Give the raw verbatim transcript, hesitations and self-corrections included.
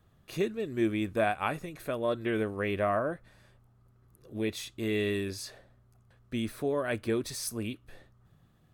Kidman movie that I think fell under the radar, which is Before I Go to Sleep.